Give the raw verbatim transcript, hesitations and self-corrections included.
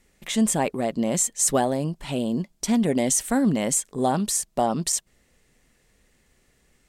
Injection site redness, swelling, pain, tenderness, firmness, lumps, bumps.